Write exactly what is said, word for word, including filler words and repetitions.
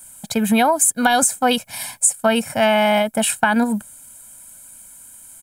inaczej brzmią, mają swoich, swoich e, też fanów.